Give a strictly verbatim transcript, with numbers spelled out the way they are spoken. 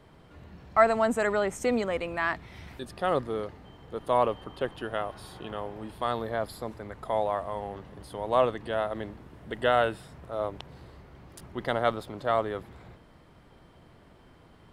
are the ones that are really stimulating that. It's kind of the, the thought of protect your house. You know, we finally have something to call our own. And so a lot of the guys, I mean, the guys, um, we kind of have this mentality of